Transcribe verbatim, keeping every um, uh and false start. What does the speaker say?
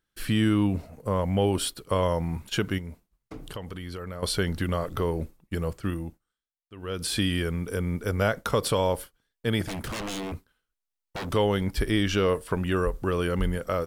few, uh, most um, shipping companies are now saying do not go, you know, through the Red Sea, and, and, and that cuts off anything coming, going to Asia from Europe, really. I mean, uh,